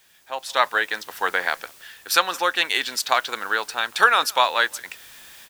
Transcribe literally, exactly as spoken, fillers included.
Help stop break-ins before they happen. If someone's lurking, agents talk to them in real time, turn on spotlights, and